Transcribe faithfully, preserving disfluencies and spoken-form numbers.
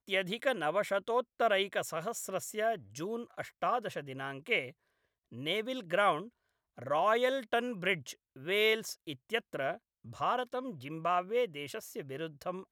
सप्तत्यधिकनवशतोत्तरैकसहस्रस्य जून् अष्टादश दिनाङ्के Nevill ground, रायल्टन्ब्रिड्ज्, wells इत्यत्र भारतं जिम्बाब्वे देशस्य विरुद्धम्